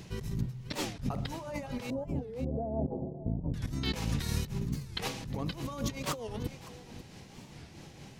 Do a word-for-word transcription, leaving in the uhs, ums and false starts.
A tua e a minha vida. Quando vão de encontro,